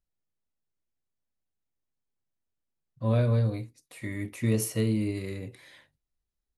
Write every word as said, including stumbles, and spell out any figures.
Ouais, ouais, oui. Tu, tu essayes